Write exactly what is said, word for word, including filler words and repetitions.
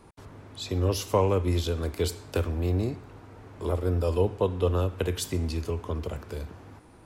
Si no es fa l'avís en aquest termini, l'arrendador pot donar per extingit el contracte.